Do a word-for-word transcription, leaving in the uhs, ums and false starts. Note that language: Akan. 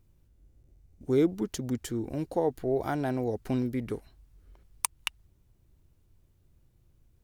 Woebutubutu nkɔɔpoo anan wɔ pon bi do.